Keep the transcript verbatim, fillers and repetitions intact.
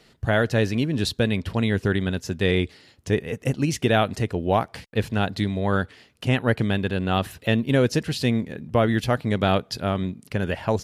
prioritizing even just spending twenty or thirty minutes a day to at least get out and take a walk, if not do more. Can't recommend it enough. And, you know, it's interesting, Bob, you're talking about um, kind of the health